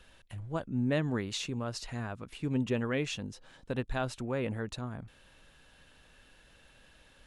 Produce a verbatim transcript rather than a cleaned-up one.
And what memories she must have of human generations that had passed away in her time.